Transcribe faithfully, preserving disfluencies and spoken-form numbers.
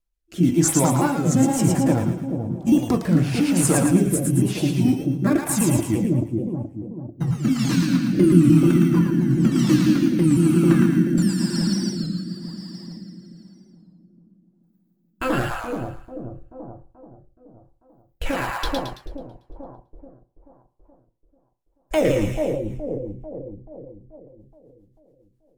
Киви слова за текстом и покажи соответствующие картинки. Cat. A.